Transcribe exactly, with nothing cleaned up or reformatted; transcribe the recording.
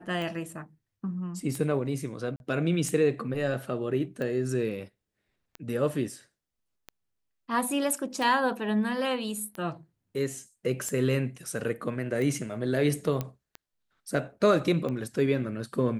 de risa. Ujú. Sí, suena buenísimo. O sea, para mí mi serie de comedia favorita es de The Office. Ah, sí, la he escuchado, pero no la he visto. Es excelente, o sea, recomendadísima. Me la he visto, o sea, todo el tiempo me la estoy viendo, ¿no? Es como